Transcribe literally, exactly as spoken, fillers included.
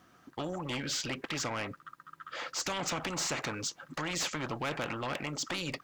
All new sleek design. Start up in seconds. Breeze through the web at lightning speed.